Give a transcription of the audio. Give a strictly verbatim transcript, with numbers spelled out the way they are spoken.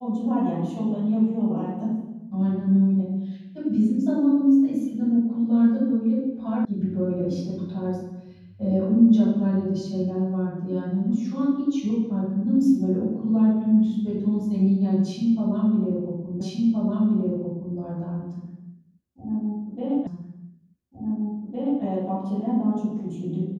Sporcular yani şovlarını yapıyorlardı. Aynen öyle. Ya, bizim zamanımızda eskiden okullarda, böyle, park gibi, böyle, işte, bu tarz, eee, oyuncaklar ya da şeyler vardı, yani, ama şu an hiç yok, farkında mısın? Böyle, okullar dümdüz beton zemin, yani, çim falan bile yok okulda çim falan bile yok okullarda artık. Eee, ve, eee, ve, eee, bahçeler daha çok küçüldü.